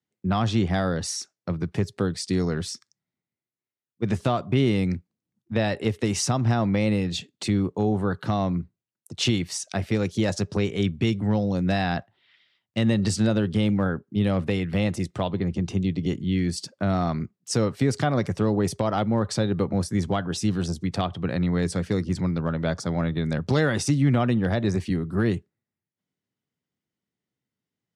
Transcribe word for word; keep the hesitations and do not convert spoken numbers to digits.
Najee Harris of the Pittsburgh Steelers, with the thought being that if they somehow manage to overcome the Chiefs, I feel like he has to play a big role in that. And then just another game where, you know, if they advance, he's probably going to continue to get used. Um, so it feels kind of like a throwaway spot. I'm more excited about most of these wide receivers, as we talked about anyway. So I feel like he's one of the running backs I want to get in there. Blair, I see you nodding your head as if you agree.